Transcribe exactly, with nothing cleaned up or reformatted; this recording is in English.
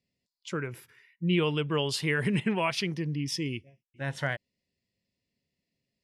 sort of neoliberals here in, in Washington, D C. That's right.